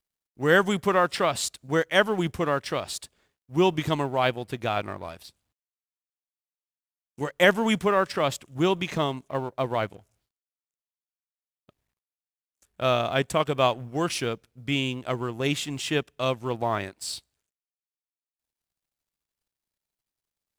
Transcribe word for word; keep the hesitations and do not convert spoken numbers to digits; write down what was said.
wherever we put our trust, wherever we put our trust, will become a rival to God in our lives. Wherever we put our trust will become a, a rival. Uh, I talk about worship being a relationship of reliance.